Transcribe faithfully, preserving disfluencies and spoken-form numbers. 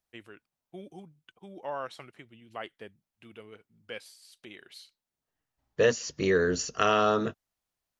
favorite? Who who who are some of the people you like that do the best spears? Best spears. Um,